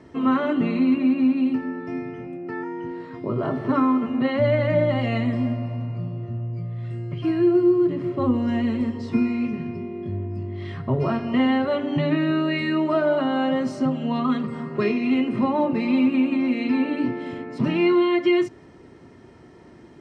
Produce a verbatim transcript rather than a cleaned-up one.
Money. Well, I found a man, beautiful and sweet. Oh, I never knew you were the someone waiting for me. We were just